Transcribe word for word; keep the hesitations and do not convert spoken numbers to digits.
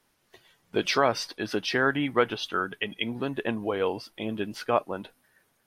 The Trust is a charity registered in England and Wales and in Scotland.